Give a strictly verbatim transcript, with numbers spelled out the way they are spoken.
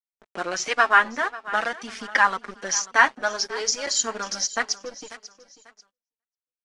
Per la seva banda, va ratificar la potestat de l'Església sobre els estats pontifícia.